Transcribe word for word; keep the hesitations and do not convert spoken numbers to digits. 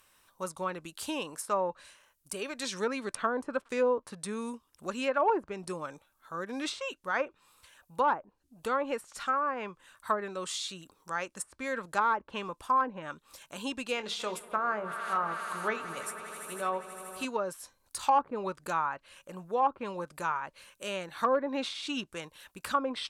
was going to be king. So David just really returned to the field to do what he had always been doing, herding the sheep, right? But during his time herding those sheep, right, the Spirit of God came upon him and he began to show signs of greatness. You know, he was talking with God and walking with God and herding his sheep and becoming